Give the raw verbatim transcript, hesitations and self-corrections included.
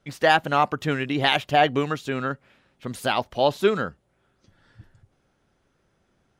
staff an opportunity. Hashtag Boomer Sooner from Southpaw Sooner.